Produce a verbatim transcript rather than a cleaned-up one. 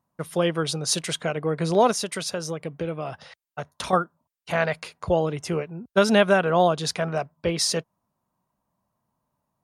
flavors in the citrus category, because a lot of citrus has like a bit of a, a tart tannic quality to it, and it doesn't have that at all. It's just kind of that base citrus.